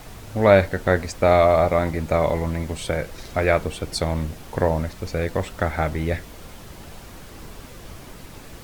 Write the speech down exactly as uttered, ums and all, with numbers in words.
Mulla ehkä kaikista rankinta on ollut niinku se ajatus, että se on kroonista, se ei koskaan häviä.